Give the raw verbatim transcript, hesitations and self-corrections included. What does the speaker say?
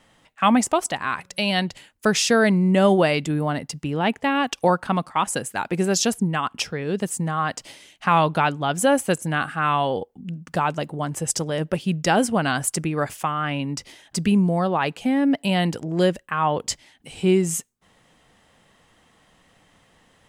How am I supposed to act? And for sure, in no way do we want it to be like that or come across as that, because that's just not true. That's not how God loves us. That's not how God like wants us to live. But he does want us to be refined, to be more like him and live out his